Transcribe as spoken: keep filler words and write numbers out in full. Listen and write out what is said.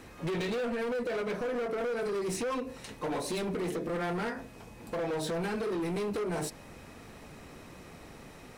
Bienvenidos nuevamente a Lo Mejor y Lo Peor de la Televisión. Como siempre, este programa promocionando el elemento nacional.